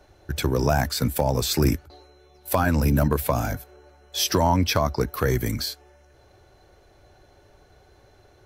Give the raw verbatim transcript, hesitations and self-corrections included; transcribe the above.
to relax and fall asleep. Finally, number five, strong chocolate cravings.